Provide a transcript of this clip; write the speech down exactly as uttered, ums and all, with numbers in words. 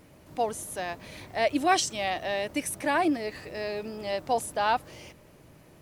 w Polsce i właśnie tych skrajnych postaw